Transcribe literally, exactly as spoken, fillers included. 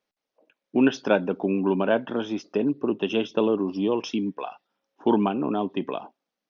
Un estrat de conglomerat resistent protegeix de l'erosió el cim pla, formant un altiplà.